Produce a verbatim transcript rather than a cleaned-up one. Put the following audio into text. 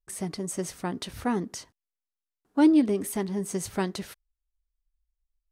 sentences front to front. When you link sentences front to front,